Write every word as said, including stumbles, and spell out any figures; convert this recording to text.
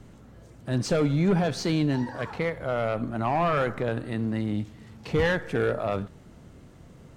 And so you have seen an, a, um, an arc uh, in the character of